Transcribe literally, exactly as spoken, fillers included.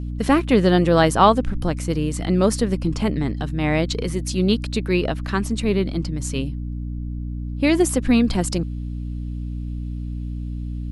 The factor that underlies all the perplexities and most of the contentment of marriage is its unique degree of concentrated intimacy. Here the supreme testing